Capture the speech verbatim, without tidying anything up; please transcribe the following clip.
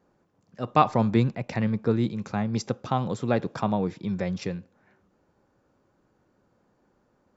apart from being academically inclined Mister Pang also like to come up with invention